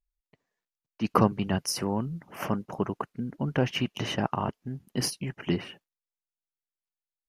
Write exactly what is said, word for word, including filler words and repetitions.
Die Kombination von Produkten unterschiedlicher Arten ist üblich.